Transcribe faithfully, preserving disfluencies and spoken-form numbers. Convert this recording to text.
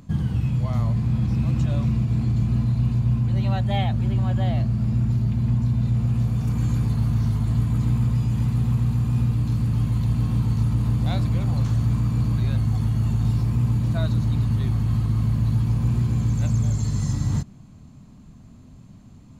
Wow. Mucho. What do you think about that? What do you think about that? That was a good one. Pretty good. The tires are steaming too. That's good.